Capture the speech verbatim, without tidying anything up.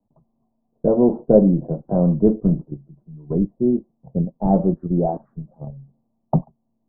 Several studies have found differences between races in average reaction times.